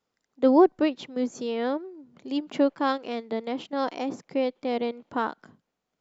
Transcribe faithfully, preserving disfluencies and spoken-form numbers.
The Woodbridge Museum Lim Chu Kang and The National Equestrian Park